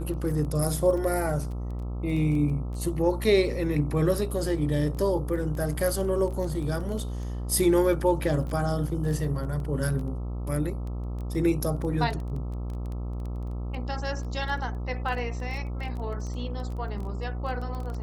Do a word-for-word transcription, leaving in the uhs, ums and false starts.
que pues de todas formas, eh, supongo que en el pueblo se conseguirá de todo, pero en tal caso no lo consigamos, si no me puedo quedar parado el fin de semana por algo, ¿vale? Si necesito apoyo vale. tuyo. Entonces, Jonathan, ¿te parece mejor si nos ponemos de acuerdo, nos hacemos